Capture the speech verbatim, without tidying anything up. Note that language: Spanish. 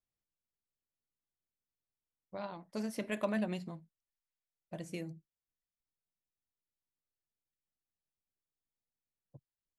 Wow. Entonces siempre comes lo mismo, parecido.